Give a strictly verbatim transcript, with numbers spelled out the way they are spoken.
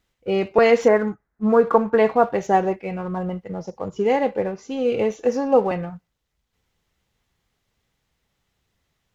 eh, puede ser muy complejo a pesar de que normalmente no se considere, pero sí, es, eso es lo bueno.